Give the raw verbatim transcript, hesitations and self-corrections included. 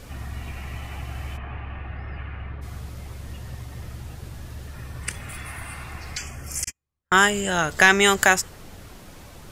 Aí, ó, caminhão caçador.